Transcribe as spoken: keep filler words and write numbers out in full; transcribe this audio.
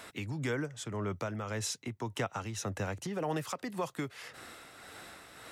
et Google, selon le palmarès Epocha Harris Interactive. Alors on est frappé de voir que